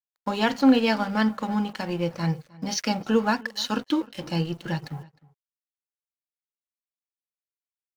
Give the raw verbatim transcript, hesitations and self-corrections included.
Oihartzun gehiago eman komunikabidetan, nesken klubak sortu eta egituratu.